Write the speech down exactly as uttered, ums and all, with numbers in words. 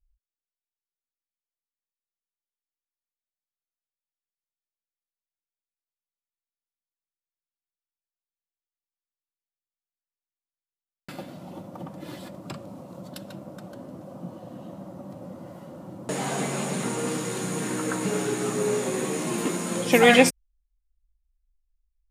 Should we just